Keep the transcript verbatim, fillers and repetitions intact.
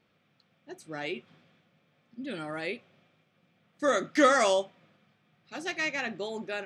That's right. I'm doing all right. For a girl. How's that guy got a gold gun